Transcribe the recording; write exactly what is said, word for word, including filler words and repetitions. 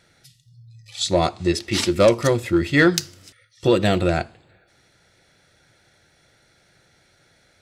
slot this piece of Velcro through here, pull it down to that